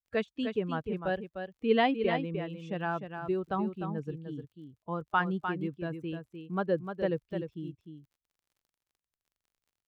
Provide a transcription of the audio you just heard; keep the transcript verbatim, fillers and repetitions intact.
کشتی کے ماتھے پر طلائی پیالے میں شراب دیوتاؤں کی نظر کی اور پانی کے دیوتا سے مدد طلب کی تھی۔